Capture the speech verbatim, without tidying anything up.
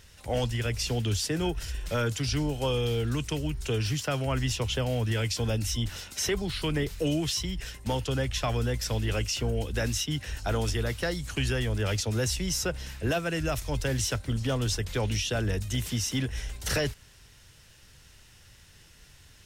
En direction de Sénaux, euh, toujours euh, l'autoroute juste avant Alvis-sur-Chéran en direction d'Annecy. C'est bouchonné aussi. Mentonec, Charbonnex en direction d'Annecy. Allonzier-Lacaille, Cruzeil en direction de la Suisse. La vallée de l'Arc-en-Telle circule bien, le secteur du Chal difficile. Très